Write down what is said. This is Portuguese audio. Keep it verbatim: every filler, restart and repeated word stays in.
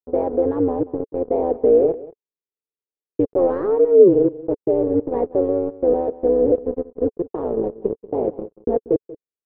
D A D na mão, D A D. Tipo lá no início, porque a gente vai pelo, pela, pelo registro principal, né? Que eles pedem.